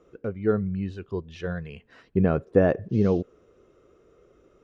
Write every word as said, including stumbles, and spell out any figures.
of your musical journey, you know, that, you know,